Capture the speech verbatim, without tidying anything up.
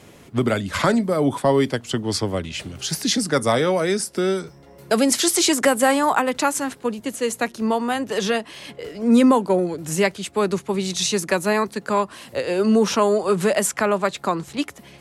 wybrali hańbę, a uchwałę i tak przegłosowaliśmy. Wszyscy się zgadzają, a jest... No więc wszyscy się zgadzają, ale czasem w polityce jest taki moment, że nie mogą z jakichś powodów powiedzieć, że się zgadzają, tylko muszą wyeskalować konflikt.